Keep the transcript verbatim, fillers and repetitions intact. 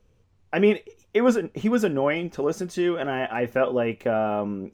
I mean, it was he was annoying to listen to, and I, I felt like um,